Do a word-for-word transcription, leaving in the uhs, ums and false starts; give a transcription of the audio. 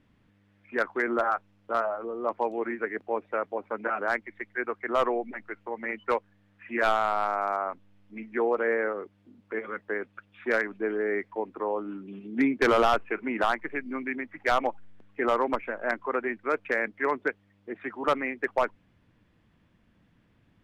sia quella la, la favorita che possa, possa andare, anche se credo che la Roma in questo momento sia migliore per, per sia delle, contro l'Inter, la Lazio e il Milan, anche se non dimentichiamo che la Roma è ancora dentro la Champions e sicuramente qualche